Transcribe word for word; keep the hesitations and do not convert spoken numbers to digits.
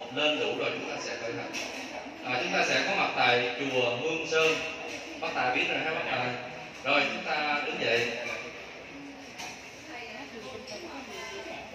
nên đủ rồi chúng ta sẽ khởi hành. À, chúng ta sẽ có mặt tại chùa Hương Sơn. Bác Tài biết rồi ha bác Tài. Rồi chúng ta đứng dậy.